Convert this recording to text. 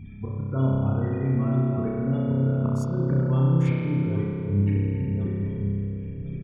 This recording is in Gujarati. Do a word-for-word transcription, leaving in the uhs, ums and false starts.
બધા ભારે મારી પ્રેરણા દ્વારા હાંસલ કરવાનું શરૂ કરી દીધું છે.